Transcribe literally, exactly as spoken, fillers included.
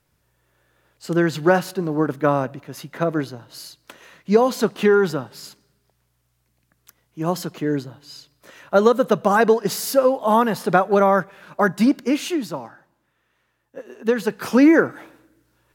So there's rest in the Word of God because He covers us. He also cures us. He also cures us. I love that the Bible is so honest about what our, our deep issues are. There's a clear